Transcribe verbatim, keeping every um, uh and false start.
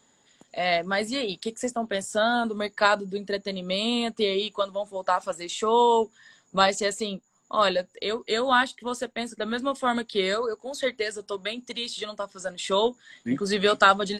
É, mas e aí? O que, que vocês estão pensando? O mercado do entretenimento? E aí, quando vão voltar a fazer show? Vai ser assim... Olha, eu, eu acho que você pensa da mesma forma que eu. Eu, com certeza, estou bem triste de não estar fazendo show. Sim. Inclusive, eu estava de